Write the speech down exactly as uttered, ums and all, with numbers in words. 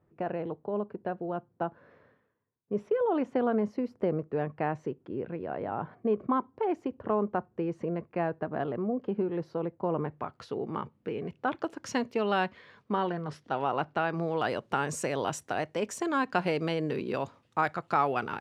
reilu kolmekymmentä vuotta, niin siellä oli sellainen systeemityön käsikirja ja niitä mappeja sitten rontattiin sinne käytävälle. Munkin hyllyssä oli kolme paksua mappia. Niin tarkoitatko se nyt jollain mallinnostavalla tai muulla jotain sellaista? Että eikö sen aika hei mennyt jo aika kauan